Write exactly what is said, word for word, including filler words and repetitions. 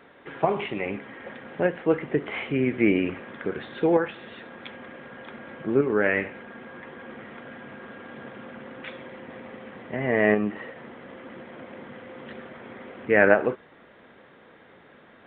functioning, let's look at the T V. Go to Source, Blu-ray, and yeah, that looks